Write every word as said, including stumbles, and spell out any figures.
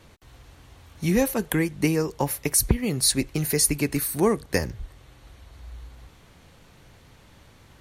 You have a great deal of experience with investigative work, then?